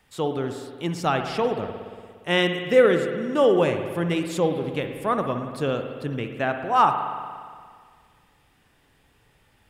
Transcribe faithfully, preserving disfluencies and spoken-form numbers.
Solder's inside shoulder. And there is no way for Nate Solder to get in front of him to, to make that block.